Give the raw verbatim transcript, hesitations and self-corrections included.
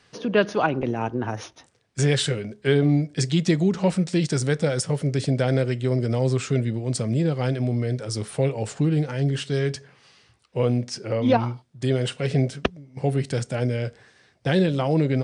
du dazu eingeladen hast. Sehr schön. Ähm, es geht dir gut hoffentlich. Das Wetter ist hoffentlich in deiner Region genauso schön wie bei uns am Niederrhein im Moment, also voll auf Frühling eingestellt. Und ähm, ja. dementsprechend hoffe ich, dass deine, deine Laune genau